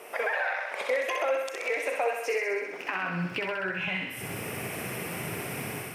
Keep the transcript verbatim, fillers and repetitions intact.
You're supposed to, you're supposed to um, give her hints.